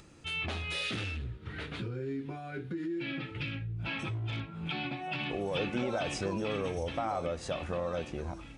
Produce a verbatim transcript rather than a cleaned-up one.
我的第一把琴就是我爸爸小时候的吉他。